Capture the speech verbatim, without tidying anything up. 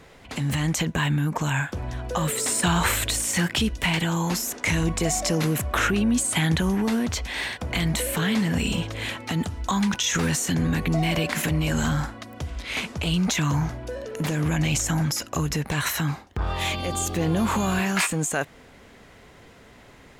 invented by Mugler, of soft, silky petals co-distilled with creamy sandalwood, and finally, an unctuous and magnetic vanilla. Angel, the Renaissance eau de parfum. It's been a while since I've